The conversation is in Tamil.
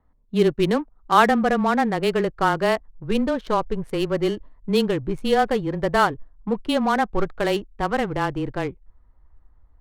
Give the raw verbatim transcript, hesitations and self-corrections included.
இருப்பினும், ஆடம்பரமான நகைகளுக்காக விண்டோ ஷாப்பிங் செய்வதில் நீங்கள் பிஸியாக இருந்ததால் முக்கியமான பொருட்களைத் தவறவிடாதீர்கள்.